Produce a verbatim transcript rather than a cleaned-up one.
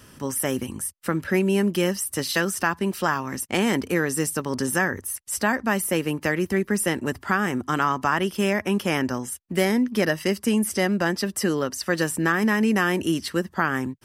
savings. From premium gifts to show-stopping flowers and irresistible desserts, start by saving thirty-three percent with Prime on all body care and candles. Then get a fifteen-stem bunch of tulips for just nine ninety-nine each with Prime.